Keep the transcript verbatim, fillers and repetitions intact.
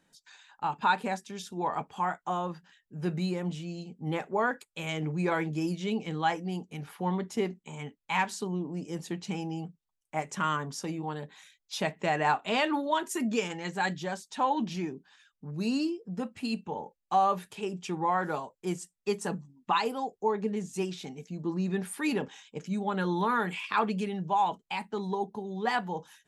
Uh, podcasters who are a part of the B M G network, and we are engaging, enlightening, informative, and absolutely entertaining at times. So you want to check that out. And once again, as I just told you, we, the people of Cape Girardeau, is it's a vital organization. If you believe in freedom, if you want to learn how to get involved at the local level,